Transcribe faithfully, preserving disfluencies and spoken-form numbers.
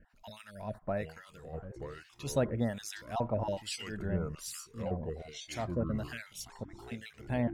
on or off bike or otherwise. Just like, again, is there alcohol, sugar drinks, you know, chocolate in the house, cleaning the pants?